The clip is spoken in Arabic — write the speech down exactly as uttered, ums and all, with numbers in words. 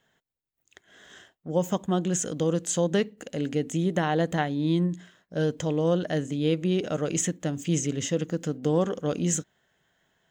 وافق مجلس إدارة صادق الجديد على تعيين طلال الذيابي الرئيس التنفيذي لشركة الدار رئيس